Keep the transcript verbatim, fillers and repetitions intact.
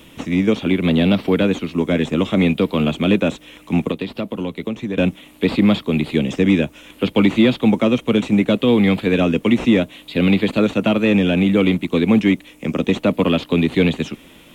decidido salir mañana fuera de sus lugares de alojamiento con las maletas, como protesta por lo que consideran pésimas condiciones de vida. Los policías convocados por el sindicato Unión Federal de Policía se han manifestado esta tarde en el Anillo Olímpico de Montjuïc en protesta por las condiciones de su